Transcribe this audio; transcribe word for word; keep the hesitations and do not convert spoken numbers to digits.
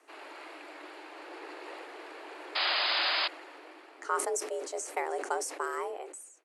Coffin's Beach is fairly close by. It's